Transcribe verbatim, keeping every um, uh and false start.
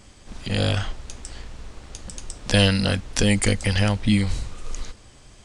Yeah, then I think I can help you.